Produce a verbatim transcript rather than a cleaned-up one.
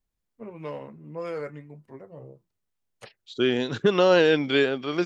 Bueno, no, no debe haber ningún problema, ¿verdad? Sí, no, en, re- en realidad